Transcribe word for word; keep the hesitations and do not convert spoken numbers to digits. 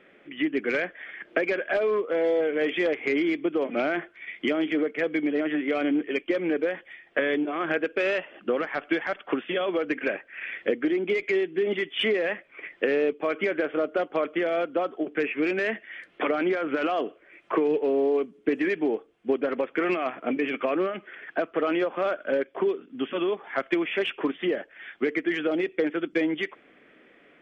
جدگره اگر او رجاء هي بدونه يعني وكهب من يعني كم نبه نه هدفه دوره هفته هفت کرسی او بردگره گرینگی که دنج چیه پارتیا دستراتا پارتیا داد او پیشورینه پرانیا زلال کو بدوی بو بو درباز کرنا ام بیشتر قانون اف پرانیا خا کو دویست و هفتاد و شش کرسیه و که توش دانی پانصد و پنج